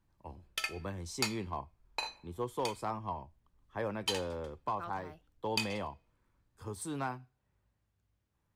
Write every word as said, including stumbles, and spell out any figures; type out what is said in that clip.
哦，我们很幸运哈、哦，你说受伤哈、哦，还有那个爆胎都没有，可是呢，